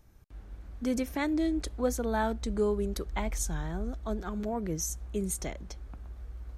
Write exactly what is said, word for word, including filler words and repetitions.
The defendant was allowed to go into exile on Amorgos instead.